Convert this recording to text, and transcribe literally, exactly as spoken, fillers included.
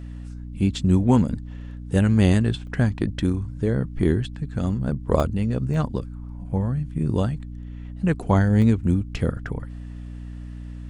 Each new woman that a man is attracted to, there appears to come a broadening of the outlook, or, if you like, an acquiring of new territory.